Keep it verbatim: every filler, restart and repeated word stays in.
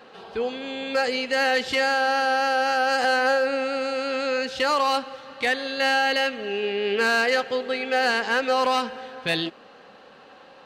ثم إذا شاء أنشره كلا لما يقض ما أمره فال